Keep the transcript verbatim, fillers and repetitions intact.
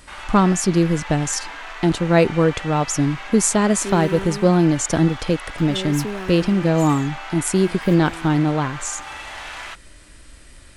promised to do his best and to write word to Robson, who, satisfied with his willingness to undertake the commission, bade him go on and see if he could not find the lass.